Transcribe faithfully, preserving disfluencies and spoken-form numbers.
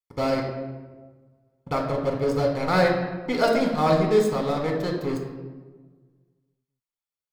doctor Parvez ਦਾ ਕਹਿਣਾ ਹੈ ਕਿ ਅਸੀਂ ਹਾਲ ਹੀ ਦੇ ਸਾਲਾਂ ਵਿੱਚ ਜਿਸ